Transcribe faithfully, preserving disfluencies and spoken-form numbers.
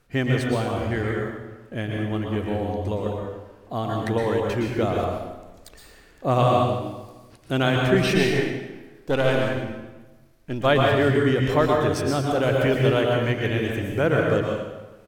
Him is why I'm here, and we want to give all glory, honor and glory to God. Um, and I appreciate that I'm invited here to be a part of this. Not that I feel that I can make it anything better, but